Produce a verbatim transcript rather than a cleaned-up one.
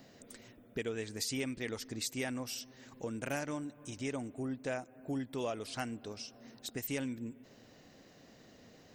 Pero desde siempre los cristianos honraron y dieron culto a los santos, especialmente